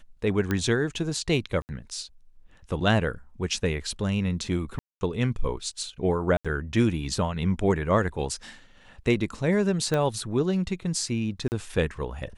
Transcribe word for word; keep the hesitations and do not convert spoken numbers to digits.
they would reserve to the state governments. The latter, which they explain into commercial imposts, or rather duties on imported articles, they declare themselves willing to concede to the federal head.